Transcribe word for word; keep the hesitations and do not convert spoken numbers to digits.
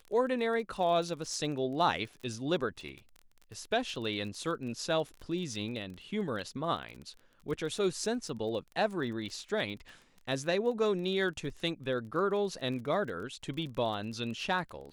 ordinary cause of a single life is liberty, especially in certain self-pleasing and humorous minds, which are so sensible of every restraint, as they will go near to think their girdles and garters to be bonds and shackles.